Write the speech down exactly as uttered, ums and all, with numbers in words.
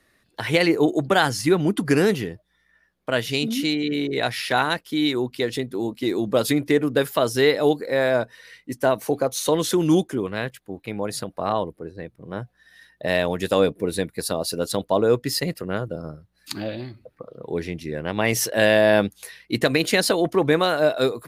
a reali- o, o Brasil é muito grande pra gente hum. achar que o que a gente, o que o Brasil inteiro deve fazer é, é estar focado só no seu núcleo, né? Tipo, quem mora em São Paulo, por exemplo, né? É, onde está, por exemplo, que a cidade de São Paulo é o epicentro, né? Da, é. Hoje em dia, né? Mas é, e também tinha essa, o problema,